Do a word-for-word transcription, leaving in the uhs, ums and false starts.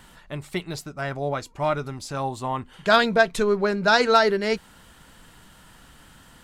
and fitness that they have always prided themselves on. Going back to when they laid an egg